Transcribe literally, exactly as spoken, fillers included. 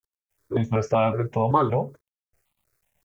Pues no está del todo mal, ¿no?